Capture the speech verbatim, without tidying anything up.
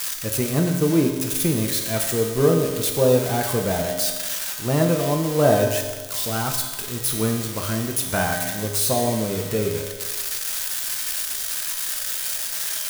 At the end of the week, the Phoenix, after a brilliant display of acrobatics, landed on the ledge, clasped its wings behind its back, and looked solemnly at David.